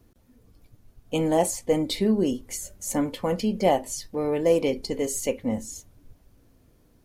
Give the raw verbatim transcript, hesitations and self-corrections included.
In less than two weeks, some twenty deaths were related to this sickness.